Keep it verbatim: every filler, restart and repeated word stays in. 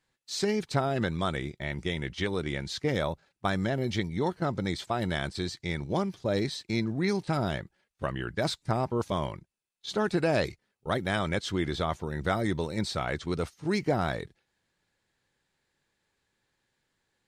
Save time and money and gain agility and scale by managing your company's finances in one place in real time from your desktop or phone. Start today. Right now, NetSuite is offering valuable insights with a free guide.